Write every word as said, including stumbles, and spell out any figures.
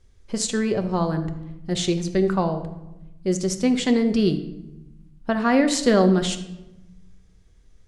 History of Holland, as she has been called, is distinction indeed, but higher still must